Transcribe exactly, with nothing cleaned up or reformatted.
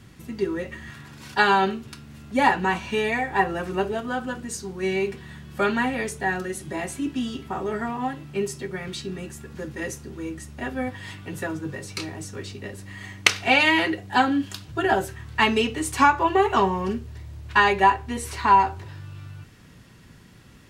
to do it. Um, yeah, my hair, I love, love, love, love, love this wig from my hairstylist, Bassy B. Follow her on Instagram. She makes the best wigs ever and sells the best hair. I swear she does. And um, what else? I made this top on my own. I got this top